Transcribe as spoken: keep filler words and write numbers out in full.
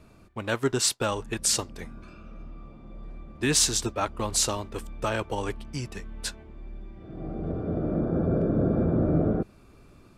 whenever the spell hits something. This is the background sound of Diabolic Edict.